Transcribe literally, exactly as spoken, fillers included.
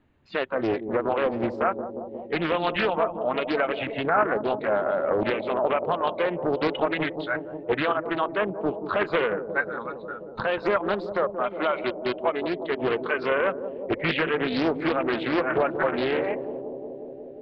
C'est allé, nous avons réalisé ça, et nous avons dit, on, va, on a dit à la régie finale, donc euh, aux directions, on va prendre l'antenne pour deux trois minutes. Eh bien, on a pris l'antenne pour treize heures. treize heures non-stop, un flash de, de trois minutes qui a duré treize heures, et puis j'ai réveillé au fur et à mesure, moi le premier,